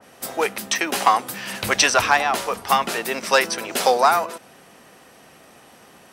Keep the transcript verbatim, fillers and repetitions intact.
Quick two pump, which is a high output pump. It inflates when you pull out.